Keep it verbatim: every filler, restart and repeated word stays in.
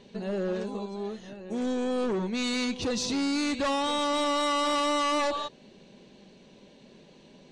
او می کشید